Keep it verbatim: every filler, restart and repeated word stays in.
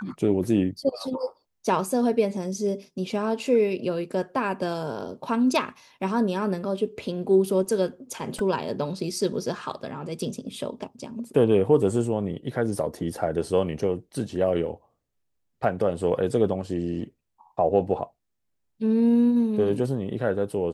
就是我自己。就是角色会变成是你需要去有一个大的框架，然后你要能够去评估说这个产出来的东西是不是好的，然后再进行修改这样子。对对，或者是说你一开始找题材的时候，你就自己要有判断说，哎，这个东西好或不好。嗯，对，就是你一开始在做